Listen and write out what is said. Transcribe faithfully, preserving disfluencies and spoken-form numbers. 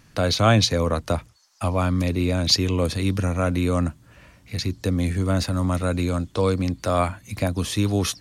tai sain seurata avainmedian, silloisen Ibra-radion ja sitten Hyvän Sanoman radion toimintaa ikään kuin sivusta